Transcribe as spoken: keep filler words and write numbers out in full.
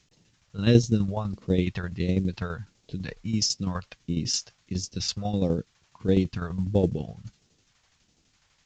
Less than one crater diameter to the east-northeast is the smaller crater Bobone.